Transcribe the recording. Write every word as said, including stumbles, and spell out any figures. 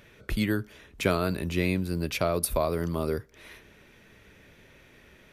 Peter, John, and James, and the child's father and mother.